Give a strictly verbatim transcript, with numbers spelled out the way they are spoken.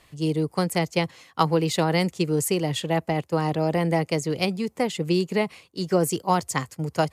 Gérő koncertje, ahol is a rendkívül széles repertoárral rendelkező együttes végre igazi arcát mutatja.